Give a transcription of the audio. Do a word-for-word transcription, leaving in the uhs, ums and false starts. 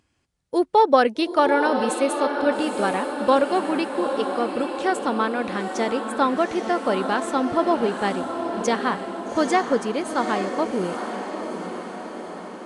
ଉପବର୍ଗୀକରଣ ବିଶେଷତ୍ଵଟି ଦ୍ୱାରା ବର୍ଗଗୁଡ଼ିକୁ ଏକ ବୃକ୍ଷ ସମାନ ଢାଞ୍ଚାରେ ସଂଗଠିତ କରିବା ସମ୍ଭବ ହୋଇପାରେ, ଯାହା ଖୋଜାଖୋଜିରେ ସହାୟକ ହୁଏ ।